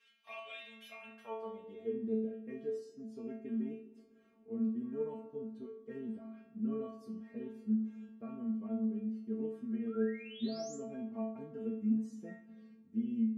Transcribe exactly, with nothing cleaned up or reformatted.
Arbeit und Verantwortung in die Hände der Ältesten zurückgelegt und bin nur noch punktuell da, nur noch zum Helfen, dann und wann, wenn ich gerufen werde. Wir haben noch ein paar andere Dienste, die